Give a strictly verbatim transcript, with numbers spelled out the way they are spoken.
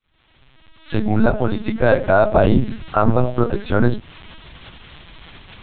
Según la política de cada país, ambas protecciones